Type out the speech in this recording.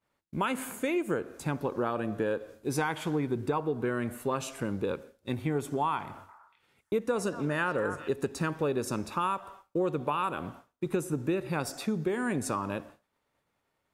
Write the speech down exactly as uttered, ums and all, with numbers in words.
My favorite template routing bit is actually the double bearing flush trim bit, and here's why. It doesn't matter if the template is on top or the bottom, because the bit has two bearings on it,